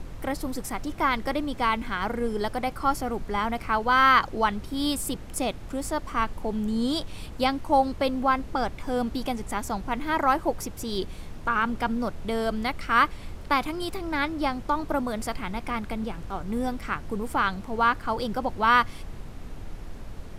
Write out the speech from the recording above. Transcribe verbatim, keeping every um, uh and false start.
กระทรวงศึกษาธิการก็ได้มีการหารือแล้วก็ได้ข้อสรุปแล้วนะคะว่าวันที่สิบเจ็ดพฤษภาคมนี้ยังคงเป็นวันเปิดเทอมปีการศึกษาสองพันห้าร้อยหกสิบสี่ตามกำหนดเดิมนะคะแต่ทั้งนี้ทั้งนั้นยังต้องประเมินสถานการณ์กันอย่างต่อเนื่องค่ะคุณผู้ฟังเพราะว่าเขาเองก็บอกว่า